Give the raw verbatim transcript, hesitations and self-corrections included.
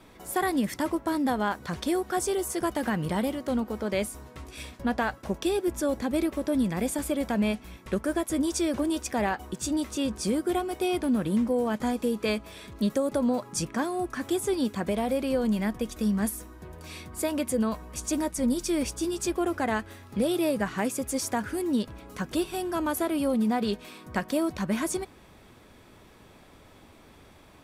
さらに双子パンダは竹をかじる姿が見られるとのことです。また固形物を食べることに慣れさせるため、ろくがつにじゅうごにちからいちにちじゅうグラム程度のリンゴを与えていて、に頭とも時間をかけずに食べられるようになってきています。先月のしちがつにじゅうしちにち頃からレイレイが排泄した糞に竹片が混ざるようになり、竹を食べ始め